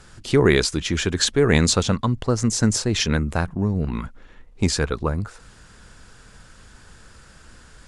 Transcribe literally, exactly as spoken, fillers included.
"Curious that you should experience such an unpleasant sensation in that room," he said at length.